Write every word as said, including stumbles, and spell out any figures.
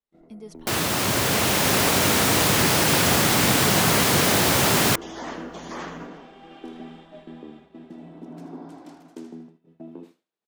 In this